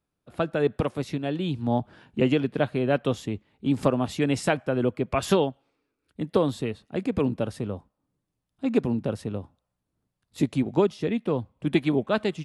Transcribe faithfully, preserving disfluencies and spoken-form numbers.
falta de profesionalismo, y ayer le traje datos e información exacta de lo que pasó. Entonces, hay que preguntárselo. Hay que preguntárselo. ¿Se equivocó Chicharito? ¿Tú te equivocaste, Chicharito?